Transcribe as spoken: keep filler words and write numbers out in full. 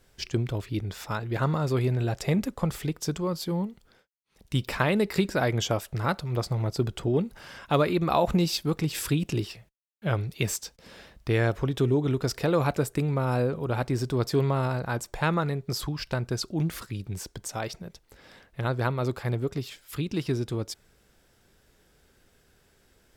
Stimmt auf jeden Fall. Wir haben also hier eine latente Konfliktsituation, die keine Kriegseigenschaften hat, um das nochmal zu betonen, aber eben auch nicht wirklich friedlich ähm, ist. Der Politologe Lucas Kello hat das Ding mal oder hat die Situation mal als permanenten Zustand des Unfriedens bezeichnet. Ja, wir haben also keine wirklich friedliche Situation.